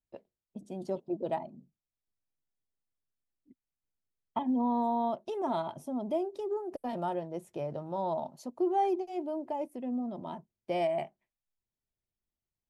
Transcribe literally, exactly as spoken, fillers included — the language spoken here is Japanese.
一日おきぐらい。あのー今、その電気分解もあるんですけれども、触媒で分解するものもあって、